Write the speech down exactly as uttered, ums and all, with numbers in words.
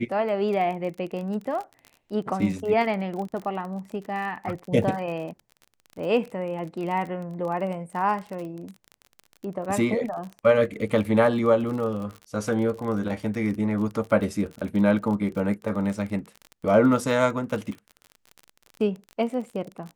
toda la vida desde pequeñito y Sí, sí, sí. coincidan en el gusto por la música al punto de, de esto, de alquilar lugares de ensayo y, y tocar Sí, juntos. bueno, es que al final igual uno se hace amigo como de la gente que tiene gustos parecidos. Al final como que conecta con esa gente. Igual uno se da cuenta al tiro. Sí, eso es cierto.